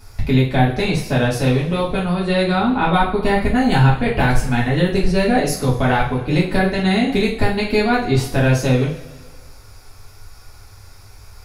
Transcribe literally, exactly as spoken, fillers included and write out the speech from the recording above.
Click करते हैं, इस तरह से विंडो ओपन हो जाएगा। अब आपको क्या करना है, यहाँ पे टास्क मैनेजर दिख जाएगा, इसके ऊपर आपको क्लिक कर देना है। क्लिक करने के बाद इस तरह से